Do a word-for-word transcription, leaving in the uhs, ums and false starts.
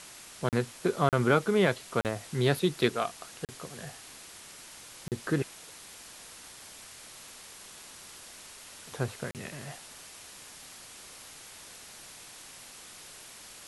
まあ、ネット、あの、ブラックミラー結構ね、見やすいっていうか、結構ね、びっくり。確かにね。